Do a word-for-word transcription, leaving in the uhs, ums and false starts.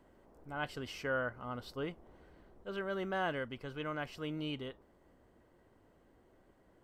Not actually sure, honestly. Doesn't really matter because we don't actually need it.